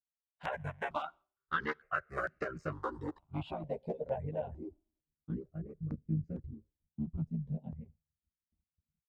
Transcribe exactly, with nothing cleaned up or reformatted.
हा धबधबा अनेक आत्महत्यांसंबंधित विषय देखील राहिला आहे आणि अनेक मृत्यूंसाठी प्रसिद्ध आहे.